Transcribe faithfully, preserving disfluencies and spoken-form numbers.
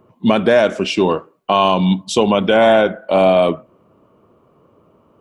My dad, for sure. Um, so my dad, uh,